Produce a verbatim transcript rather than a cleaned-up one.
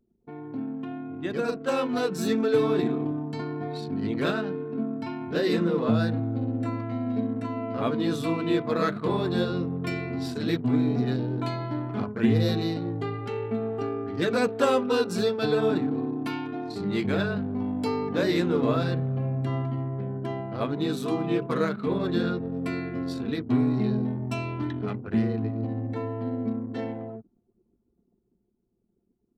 Где-то там над землею снега да январь, а внизу не проходят слепые апрели. Где-то там над землею снега да январь, а внизу не проходят слепые апрели.